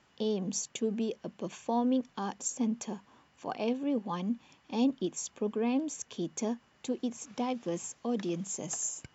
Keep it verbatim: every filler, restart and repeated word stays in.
aims to be A performing arts centre for everyone and its programmes cater to its diverse audiences.